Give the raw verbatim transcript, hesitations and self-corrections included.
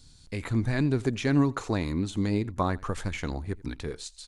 A compend of the general claims made by professional hypnotists.